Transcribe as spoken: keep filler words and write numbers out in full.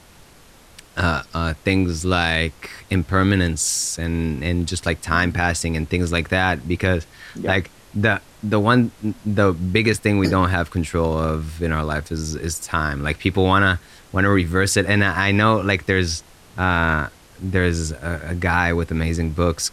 uh, uh, things like impermanence and, and just like time passing and things like that, because yeah. like the the one the biggest thing we don't have control of in our life is is time. Like people wanna wanna reverse it, and I, I know like there's uh, there's a, a guy with amazing books